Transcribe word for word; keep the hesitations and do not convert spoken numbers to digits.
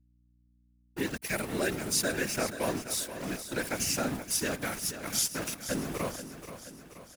Bydd y cerflun yn sefyll ar bont yn edrych allan tuag at Gastell Penfro.